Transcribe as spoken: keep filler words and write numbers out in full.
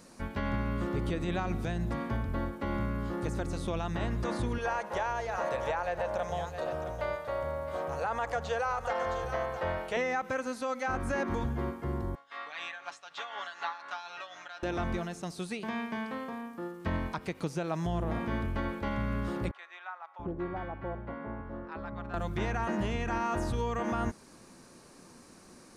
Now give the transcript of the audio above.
E chiedila al vento che sferza il suo lamento sulla ghiaia del viale del tramonto, alla maca gelata che ha perso il suo gazebo. Guaire la stagione è andata all'ombra del lampione Sanssouci. A che cos'è l'amore? E chiedila alla porta, chiedila alla porta, alla guardarobiera nera al suo romanzo.